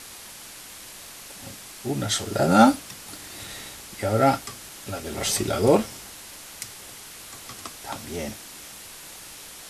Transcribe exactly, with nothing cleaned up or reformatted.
Una soldada. Y ahora la del oscilador también.